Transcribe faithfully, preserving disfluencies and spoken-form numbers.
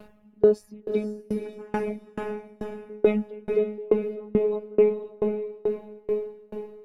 the sitting painting